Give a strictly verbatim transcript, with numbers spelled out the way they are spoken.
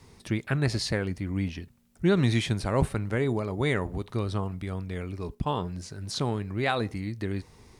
to be unnecessarily rigid. Real musicians are often very well aware of what goes on beyond their little ponds, and so in reality there is